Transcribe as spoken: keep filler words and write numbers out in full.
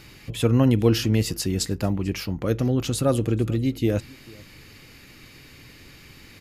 Все равно не больше месяца, если там будет шум. Поэтому лучше сразу предупредить и...